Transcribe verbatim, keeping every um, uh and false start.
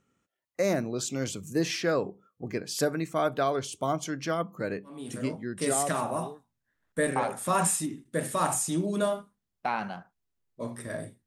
And listeners of this show will get a seventy-five dollars sponsored job credit to get your che job scava per farsi, per farsi una tana. Ok.